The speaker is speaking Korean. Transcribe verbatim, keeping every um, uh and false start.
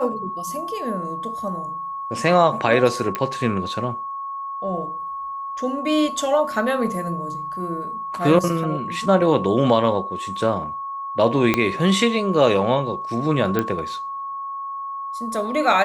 가 생기면 어떡하나. 생화학 바이러스를 퍼뜨리는 것처럼 어. 좀비처럼 감염이 되는 거지. 그 바이러스 그런 감염이. 시나리오가 너무 많아갖고 진짜 나도 이게 현실인가 영화인가 구분이 안 될 때가 있어. 진짜 우리가